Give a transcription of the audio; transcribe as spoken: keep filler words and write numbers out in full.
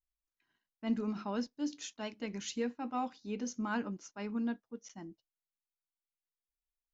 Wenn du im Haus bist, steigt der Geschirrverbrauch jedes Mal um zweihundert Prozent.